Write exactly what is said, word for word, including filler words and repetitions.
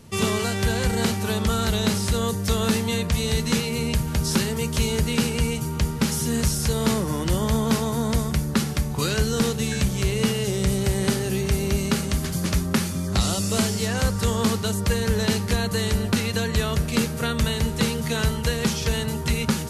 La terra tremare sotto i miei piedi, se mi chiedi se sono quello di ieri, abbagliato da stelle cadenti, dagli occhi frammenti incandescenti,